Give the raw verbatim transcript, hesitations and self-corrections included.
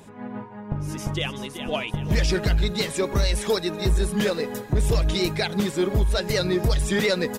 Системный сбой. Вечер как и день, все происходит без измены. Высокие карнизы, рвутся вены, вой сирены.